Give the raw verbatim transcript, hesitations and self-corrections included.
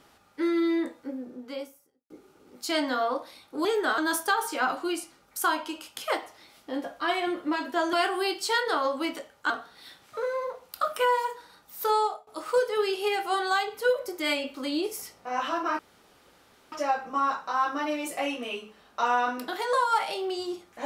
mm, this channel with Anastasia, who is Psychic Cat, and I am Magdalena, where we channel with uh, mm, okay, so who do we have online too today, please? Uh, hi Magda, my, uh, my name is Amy. Um, oh, hello Amy.